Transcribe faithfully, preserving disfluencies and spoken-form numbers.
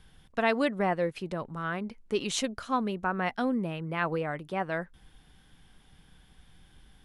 But I would rather, if you don't mind, that you should call me by my own name now we are together.